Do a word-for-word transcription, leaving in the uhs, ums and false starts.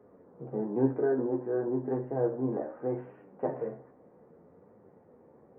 Okay, neutral, neutral, neutral shell mean like fresh jacket.